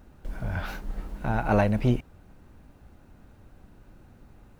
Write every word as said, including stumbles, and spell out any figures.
อะไรนะพี่